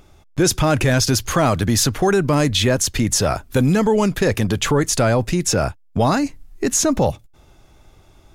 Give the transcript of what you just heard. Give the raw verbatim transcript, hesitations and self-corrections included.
This podcast is proud to be supported by Jets Pizza, the number one pick in Detroit-style pizza. Why? It's simple.